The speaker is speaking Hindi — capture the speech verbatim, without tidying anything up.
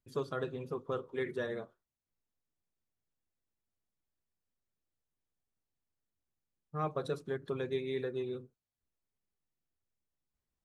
सौ साढ़े तीन सौ पर प्लेट जाएगा। हाँ, पचास प्लेट तो लगेगी ही लगेगी।